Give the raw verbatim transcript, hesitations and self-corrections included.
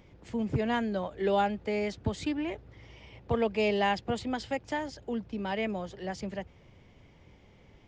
funcionando lo antes posible, por lo que en las próximas fechas ultimaremos las infraestructuras